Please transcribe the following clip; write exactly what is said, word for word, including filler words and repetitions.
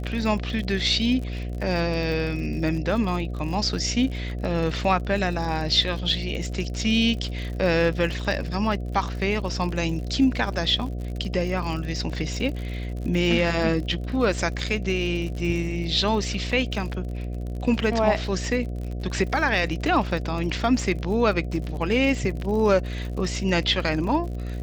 plus en plus de filles, heu, même d'hommes, hein, ils commencent aussi, heu, font appel à la chirurgie esthétique, heu, veulent frai vraiment être parfaits, ressembler à une Kim Kardashian, qui d'ailleurs a enlevé son fessier. Mais heu, du coup, heu, ça crée des des gens aussi fake un peu, complètement Ouais. faussés. Donc c'est pas la réalité en fait, hein. Une femme, c'est beau avec des bourrelets, c'est beau, heu, aussi naturellement.